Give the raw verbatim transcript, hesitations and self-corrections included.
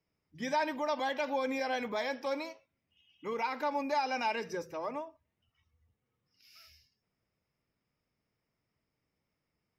గిదానికి కూడా బయటకు పోనీయరని భయంతో నువ్వు రాకముందే వాళ్ళని అరెస్ట్ చేస్తావా? నువ్వు